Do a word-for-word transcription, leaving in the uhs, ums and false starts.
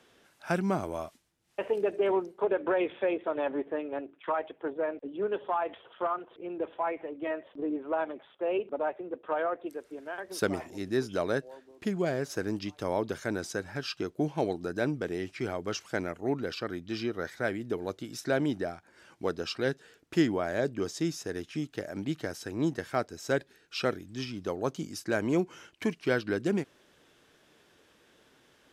Härmäävä. I think that they would put a brave face on everything and try to present a unified front in the fight against the Islamic State, but I think the priority that the American سمح ئیدێز دەڵێت پێی وایە سەرنجی تەواو دەخەنە سەر هەر شتێک و هەوڵ دەدەن بەرەیەکی هاوبەش بخەنە ڕوو لە شەڕی دژی ڕێکخراوی دەوڵەتی ئیسلامیدا و دەشڵێت پێی وایە دۆسەی سەرەکی کە ئەمریکا سەنگی دەخاتە سەر شەڕی دژی دەوڵەتی ئیسلامی و تورکیاش لە دەمێک